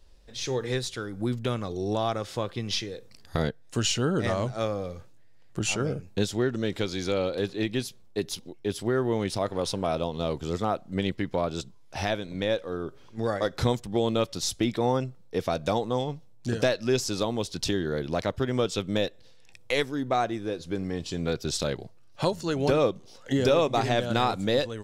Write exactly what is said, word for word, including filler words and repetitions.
In short history, we've done a lot of fucking shit. Right. For sure, and, dog. Uh, For sure. I mean, it's weird to me because he's uh, it, it gets it's it's weird when we talk about somebody I don't know because there's not many people I just haven't met or right. are comfortable enough to speak on if I don't know them. Yeah. But that list is almost deteriorated. Like I pretty much have met everybody that's been mentioned at this table. Hopefully one Dub, yeah, Dub I have not met.